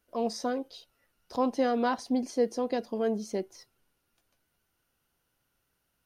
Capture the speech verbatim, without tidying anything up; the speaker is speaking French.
en cinq, trente et un mars mille sept cent quatre-vingt-dix-sept.